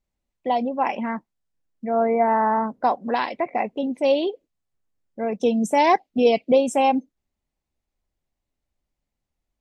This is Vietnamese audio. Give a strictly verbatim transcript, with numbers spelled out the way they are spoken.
là như vậy ha. Rồi à, cộng lại tất cả kinh phí, rồi trình sếp duyệt đi xem.